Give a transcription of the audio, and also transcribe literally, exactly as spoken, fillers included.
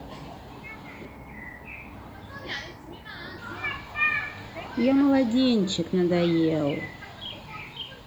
Я младенчик надоел.